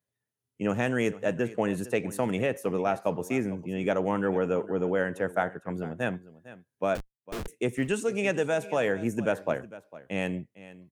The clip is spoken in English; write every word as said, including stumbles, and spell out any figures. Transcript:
you know, Henry at, at this point is just taking so many hits over the last couple of seasons. You know, you got to wonder where the where the wear and tear factor comes in with him. But if you're just looking at the best player, he's the best player. And